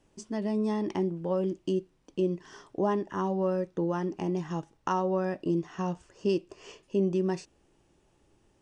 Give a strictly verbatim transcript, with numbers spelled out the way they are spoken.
na ganyan and boil it in one hour to one and a half hour in half heat. Hindi mas